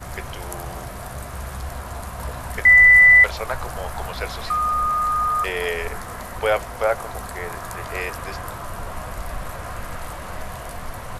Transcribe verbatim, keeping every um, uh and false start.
que tu, que tu persona como, como ser social eh, pueda, pueda como que eh, des,